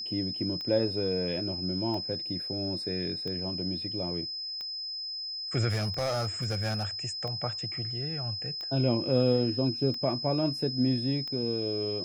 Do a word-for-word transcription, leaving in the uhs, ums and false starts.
qui, qui me plaisent euh, énormément, en fait, qui font ces, ces genres de musique-là, oui. Vous avez un, pas, vous avez un artiste en particulier en tête? Alors, euh, donc, je, par- parlant de cette musique, euh,